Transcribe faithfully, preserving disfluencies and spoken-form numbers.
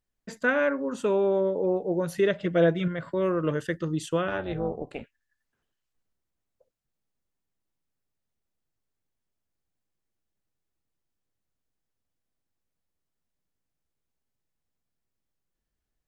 Star Wars o, o- o consideras que para ti es mejor los efectos visuales o, o qué?